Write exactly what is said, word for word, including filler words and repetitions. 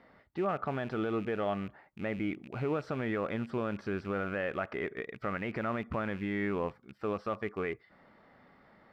Do you want to comment a little bit on maybe who are some of your influences, whether they're like from an economic point of view or philosophically?